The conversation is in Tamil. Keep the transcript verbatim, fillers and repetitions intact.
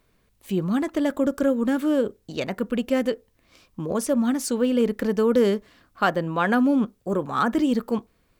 விமானத்துல கொடுக்கற உணவு எனக்கு பிடிக்காது. மோசமான சுவையில இருக்கறதோடு அதன் மணமும் ஒரு மாதிரி இருக்கும்.